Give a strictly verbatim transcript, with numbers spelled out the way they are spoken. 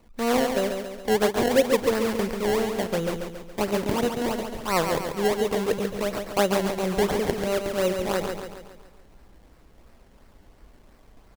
However, we were only deploying employees of these as an autocratic power wielded in the interest of an ambitious military target.